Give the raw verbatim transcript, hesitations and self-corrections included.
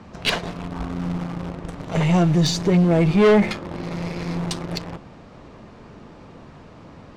I have this thing right here.